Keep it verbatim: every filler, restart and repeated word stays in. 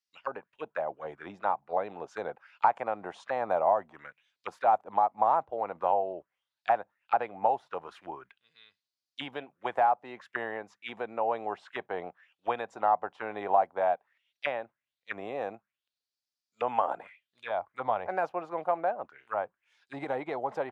heard it put that way, that he's not blameless in it. I can understand that argument, but stop. My my point of the whole, and I think most of us would, mm-hmm. even without the experience, even knowing we're skipping when it's an opportunity like that, and in the end, the money. Yeah, the money, and that's what it's going to come down to. Right. You know, you get one seventy.